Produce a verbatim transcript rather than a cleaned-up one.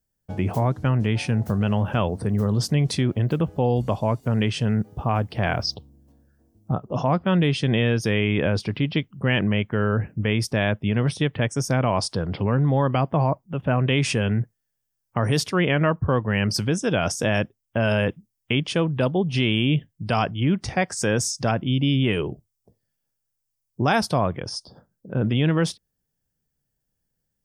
the Hog Foundation for Mental Health, and you are listening to Into the Fold, the Hog Foundation podcast. Uh, the Hog Foundation is a, a strategic grant maker based at the University of Texas at Austin. To learn more about the, the foundation, our history, and our programs, visit us at uh, H O G G dot U Texas dot E D U. Last August, uh, the University